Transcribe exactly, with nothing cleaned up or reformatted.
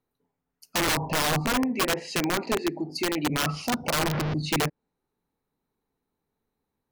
A Mauthausen diresse molte esecuzioni di massa tramite fucile